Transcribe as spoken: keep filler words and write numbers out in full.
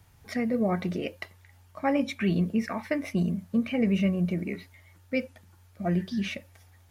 Outside the Watergate, College Green is often seen in television interviews with politicians.